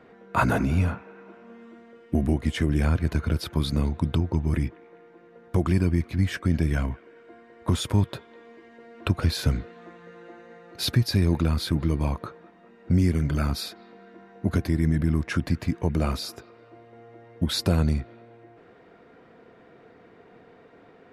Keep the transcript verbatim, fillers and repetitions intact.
Ananija? Ubogi čevljar je takrat spoznal, kdo govori. Pogledal je kviško in dejal: Gospod, tukaj sem. Spet se je oglasil globok, miren glas, v katerem je bilo čutiti oblast. Vstani